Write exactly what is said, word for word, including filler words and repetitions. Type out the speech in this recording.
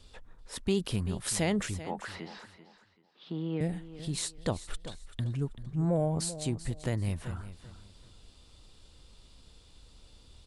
Speaking of sentry boxes, here he stopped and looked more stupid than ever.